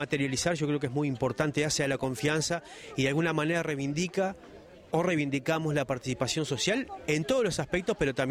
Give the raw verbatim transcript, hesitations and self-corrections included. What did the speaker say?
Materializar yo creo que es muy importante, hace a la confianza y de alguna manera reivindica o reivindicamos la participación social en todos los aspectos, pero también